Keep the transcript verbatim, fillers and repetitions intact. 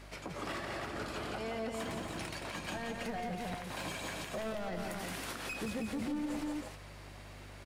Yes. Okay. Alright. Is it good?